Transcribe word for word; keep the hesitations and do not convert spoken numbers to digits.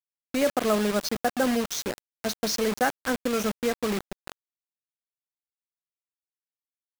per la Universitat de Múrcia, especialitzat en filosofia política.